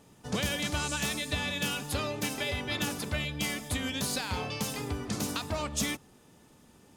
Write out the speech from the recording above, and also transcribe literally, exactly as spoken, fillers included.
Well, your mama and your daddy done told me, baby, not to bring you to the South. I brought you